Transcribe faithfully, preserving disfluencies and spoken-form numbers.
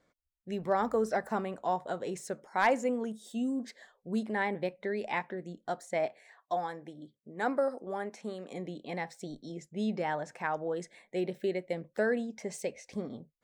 The Broncos are coming off of a surprisingly huge week nine victory after the upset on the number one team in the N F C East, the Dallas Cowboys. They defeated them thirty to sixteen.